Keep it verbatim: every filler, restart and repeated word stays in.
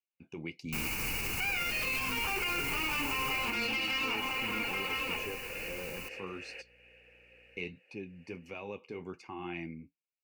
the wiki relationship at first. It d- developed over time